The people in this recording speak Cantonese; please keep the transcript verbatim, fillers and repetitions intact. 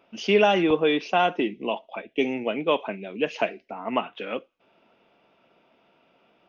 師奶要去沙田樂葵徑搵個朋友一齊打麻雀。